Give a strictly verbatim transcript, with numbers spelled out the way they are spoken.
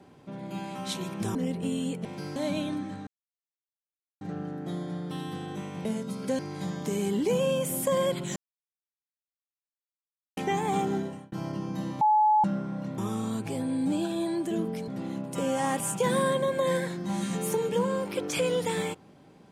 Slik damer i øyn et død, det lyser kveld. Magen min drukner, det er stjernene som blunker til deg.